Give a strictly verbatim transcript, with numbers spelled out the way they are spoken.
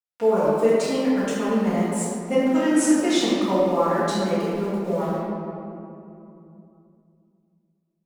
Boil fifteen or twenty minutes, then put in sufficient cold water to make it lukewarm.